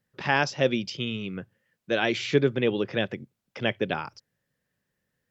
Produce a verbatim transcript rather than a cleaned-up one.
pass heavy team that I should have been able to connect the connect the dots.